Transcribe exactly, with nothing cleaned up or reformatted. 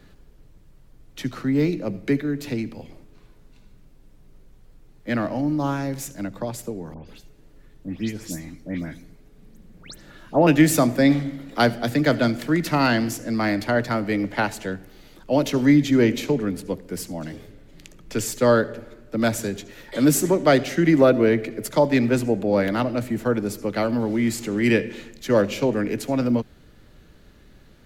to create a bigger table in our own lives and across the world. In Jesus' name, amen. I want to do something I've, I think I've done three times in my entire time of being a pastor. I want to read you a children's book this morning to start the message. And this is a book by Trudy Ludwig. It's called The Invisible Boy. And I don't know if you've heard of this book. I remember we used to read it to our children. It's one of the most